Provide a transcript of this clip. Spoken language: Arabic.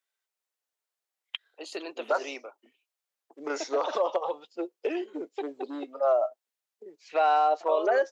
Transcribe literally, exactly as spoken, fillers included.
تحس ان انت في زريبه بالظبط في زريبه. ف فوالله